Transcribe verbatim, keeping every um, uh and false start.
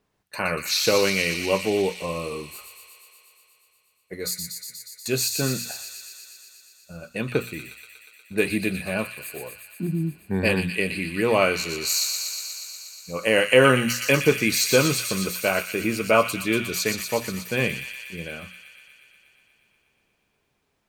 kind of showing a level of, I guess, distant uh, empathy that he didn't have before. Mm-hmm. Mm-hmm. And and he realizes, you know, Aaron's empathy stems from the fact that he's about to do the same fucking thing, you know?